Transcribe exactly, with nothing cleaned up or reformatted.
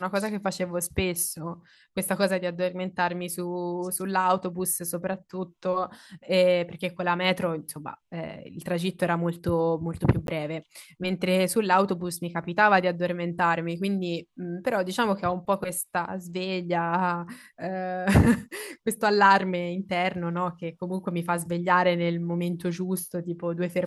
una cosa che facevo spesso, questa cosa di addormentarmi su- sull'autobus soprattutto, eh, perché con la metro, insomma, eh, il tragitto era molto, molto più breve, mentre sull'autobus mi capitava di addormentarmi, quindi, mh, però diciamo che ho un po' questa sveglia, eh, questo allarme interno, no? Che comunque mi fa svegliare nel momento giusto, tipo due